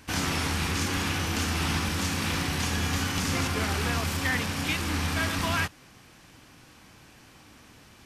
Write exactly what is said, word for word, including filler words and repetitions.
You're a little scaredy kitten, baby boy.